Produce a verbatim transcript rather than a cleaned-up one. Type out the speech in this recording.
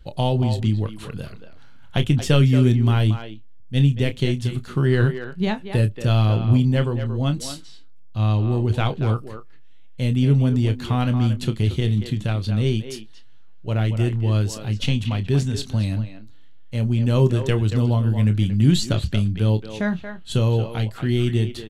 will always be work for them. I can tell you in my many decades of a career yeah. that uh, we never once uh, were without work. And even when the economy took a hit in two thousand eight, what I did was I changed my business plan. And we know that there was no longer going to be new stuff being built. Sure. So I created